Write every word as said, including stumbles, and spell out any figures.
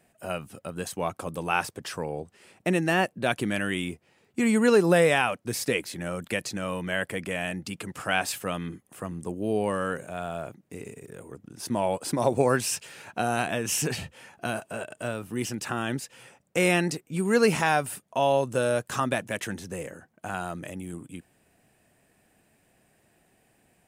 of of this walk called The Last Patrol. And in that documentary, you know, you really lay out the stakes, you know, get to know America again, decompress from from the war, uh, or small small wars uh, as uh, uh, of recent times. And you really have all the combat veterans there, um, and you, you